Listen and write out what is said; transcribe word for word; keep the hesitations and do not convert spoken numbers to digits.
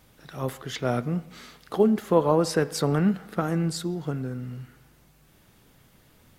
Wird aufgeschlagen. Grundvoraussetzungen für einen Suchenden.